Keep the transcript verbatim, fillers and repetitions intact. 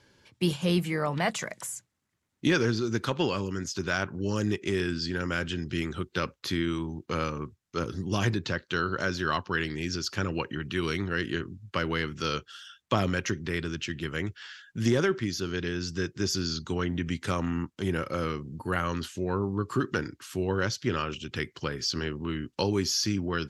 behavioral metrics. Yeah, there's a, a couple elements to that. One is, you know, imagine being hooked up to uh, a lie detector as you're operating these. Is kind of what you're doing, right? You're, by way of the biometric data that you're giving. The other piece of it is that this is going to become, you know, uh, grounds for recruitment, for espionage to take place. I mean, we always see where